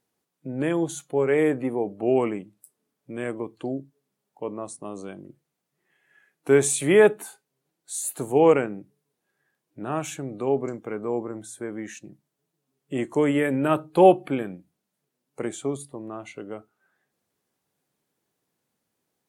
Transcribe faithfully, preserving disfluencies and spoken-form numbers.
neusporedivo bolji nego tu kod nas na zemlji. To je svijet stvoren našim dobrim, predobrim Svevišnjim i koji je natopljen prisustvom našega